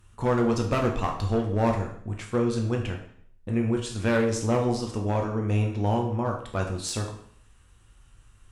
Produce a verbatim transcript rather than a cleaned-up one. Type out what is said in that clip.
Corner was a butter pot to hold water, which froze in winter, and in which the various levels of the water remained long marked by those circles.